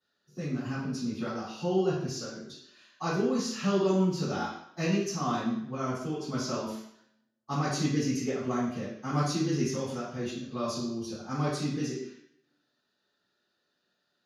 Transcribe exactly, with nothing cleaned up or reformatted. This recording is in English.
thing that happened to me throughout that whole episode, I've always held on to that any time where I've thought to myself, am I too busy to get a blanket? Am I too busy to offer that patient a glass of water? Am I too busy?